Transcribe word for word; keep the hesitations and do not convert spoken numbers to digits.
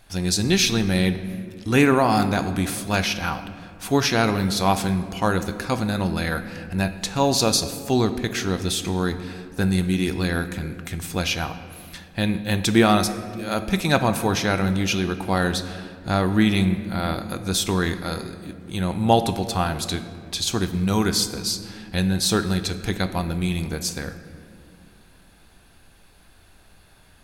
Something is initially made, later on that will be fleshed out. Foreshadowing is often part of the covenantal layer, and that tells us a fuller picture of the story than the immediate layer can, can flesh out. And, and to be honest, uh, picking up on foreshadowing usually requires uh, reading uh, the story uh, you know, multiple times to, to sort of notice this, and then certainly to pick up on the meaning that's there.